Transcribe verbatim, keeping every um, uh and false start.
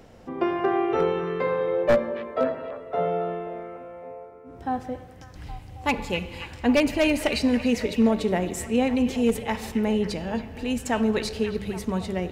Perfect. Thank you. I'm going to play you a section of the piece which modulates. The opening key is F major. Please tell me which key the piece modulates.